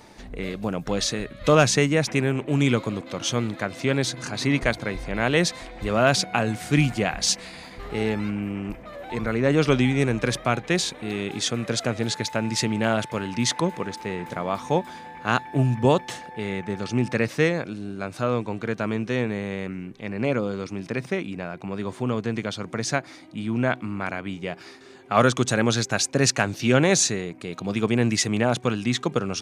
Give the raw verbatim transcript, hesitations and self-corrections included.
Eh, bueno, pues eh, todas ellas tienen un hilo conductor. Son canciones jasídicas tradicionales llevadas al free jazz. Eh, en realidad ellos lo dividen en tres partes eh, y son tres canciones que están diseminadas por el disco, por este trabajo, a Un Bot eh, de dos mil trece, lanzado concretamente en, eh, en enero de dos mil trece, y nada, como digo, fue una auténtica sorpresa y una maravilla. Ahora escucharemos estas tres canciones eh, que, como digo, vienen diseminadas por el disco, pero nosotros